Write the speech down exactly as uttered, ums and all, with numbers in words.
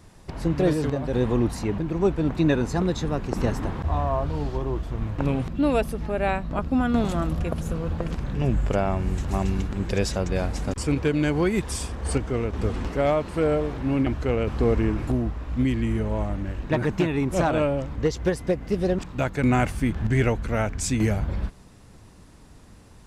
Sunt treizeci de ani de Revoluție. Pentru voi, pentru tineri, înseamnă ceva chestia asta? A, nu, vă rog să nu. Nu. Nu vă supăra. Acum nu am chef să vorbesc. Nu prea m-am interesat de asta. Suntem nevoiți să călătorim, că altfel nu ne-am călătorit cu milioane. Pleacă tineri în țară. Deci perspectivele... Dacă n-ar fi birocrația,